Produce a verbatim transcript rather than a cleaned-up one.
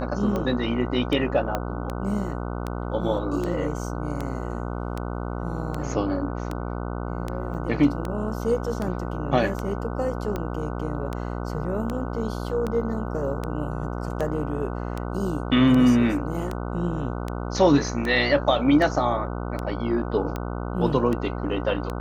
なんかその全然入れていけるかなとも思うので、いいですね。はい。そうなんです。えー、でもその生徒さんの時のね、はい、生徒会長の経験はそれは本当一生でなんかもう語れるいい話ですね。うん、うん、そうですね。やっぱ皆さんなんか言うと驚いてくれたりとか、